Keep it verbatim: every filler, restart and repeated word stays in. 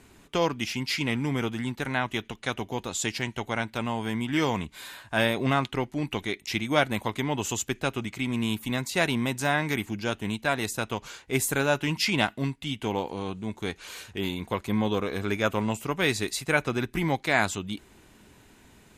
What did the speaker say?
quattordici, in Cina il numero degli internauti ha toccato quota seicentoquarantanove milioni. Eh, un altro punto che ci riguarda, in qualche modo sospettato di crimini finanziari, Mezang, rifugiato in Italia, è stato estradato in Cina. Un titolo eh, dunque eh, in qualche modo legato al nostro paese. Si tratta del primo caso di